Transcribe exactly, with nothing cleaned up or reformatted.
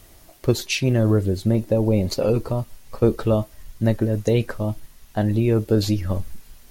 Pushchina rivers make their way into Oka, Khokla, Negladeyka and Lyubozhiha.